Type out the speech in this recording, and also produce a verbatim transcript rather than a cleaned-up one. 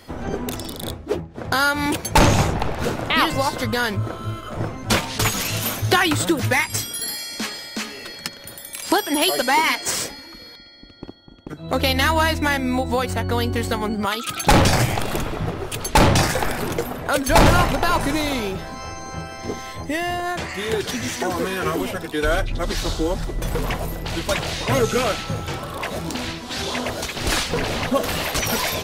Um, Ouch. You just lost your gun. Die, you stupid bats! Flippin' hate the bats! Okay, now why is my voice echoing through someone's mic? I'm jumping off the balcony! Yeah! Dude, oh man, I wish I could do that. That'd be so cool. Just like, oh god!